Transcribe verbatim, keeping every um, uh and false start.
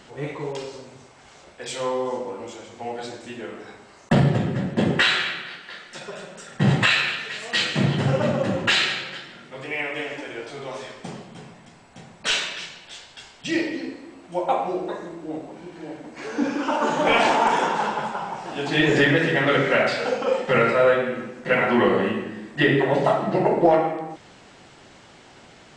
¿O ecos? Eso, pues no sé, supongo que es sencillo. No tiene, no tiene misterio, esto es todo así. Yo estoy, estoy investigando el scratch, pero está prematuro y... ¿Cómo está?